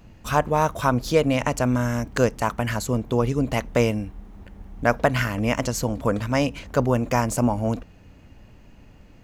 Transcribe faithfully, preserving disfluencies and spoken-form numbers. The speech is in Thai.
คาดว่าความเครียดนี้อาจจะมาเกิดจากปัญหาส่วนตัวที่คุณแท็กเป็นแล้วปัญหานี้อาจจะส่งผลทำให้กระบวนการสมองของ